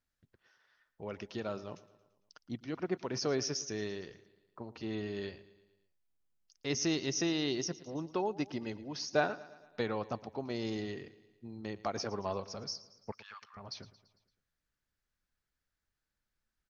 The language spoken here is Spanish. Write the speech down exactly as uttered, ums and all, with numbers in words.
o al que quieras, ¿no? Y yo creo que por eso es este, como que ese, ese, ese punto de que me gusta, pero tampoco me, me parece abrumador, ¿sabes? Porque lleva programación.